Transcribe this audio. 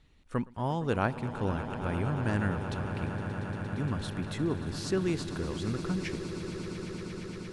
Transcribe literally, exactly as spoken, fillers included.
From all that I can collect by your manner of talking, you must be two of the silliest girls in the country.